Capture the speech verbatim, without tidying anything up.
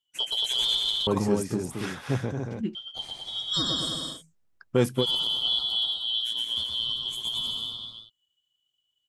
Como dices tú. Pues, pues